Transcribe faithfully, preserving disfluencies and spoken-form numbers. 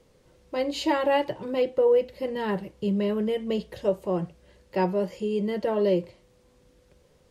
Mae'n siarad am ei bywyd cynnar i mewn i'r meicroffon, gafodd hi Nadolig.